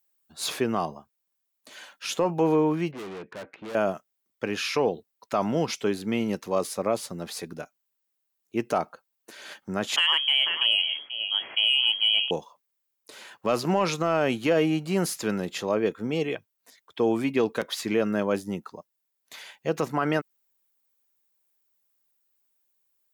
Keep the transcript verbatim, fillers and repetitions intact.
с финала. Чтобы вы увидели, как я пришел к тому, что изменит вас раз и навсегда. Итак, вначале Бог. Возможно, я единственный человек в мире, кто увидел, как Вселенная возникла. Этот момент